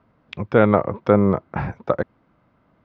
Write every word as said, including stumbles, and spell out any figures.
ten, ten, ta